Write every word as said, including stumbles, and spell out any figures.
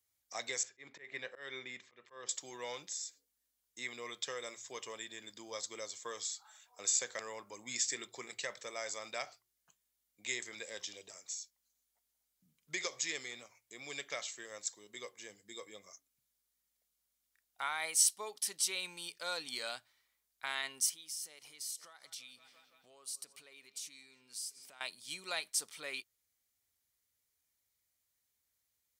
I guess him taking the early lead for the first two rounds, even though the third and the fourth round he didn't do as good as the first and the second round, but we still couldn't capitalize on that. Gave him the edge in the dance. Big up Jamie, you know. Him win the clash fair and square. Big up Jamie. Big up Young Heart. I spoke to Jamie earlier, and he said his strategy was to play the tunes that you like to play.